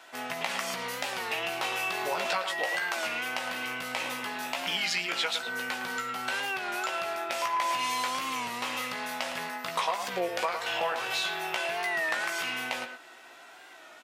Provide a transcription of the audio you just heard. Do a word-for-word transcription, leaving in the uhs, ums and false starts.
One touch low. Easy adjustment. Comfortable back harness.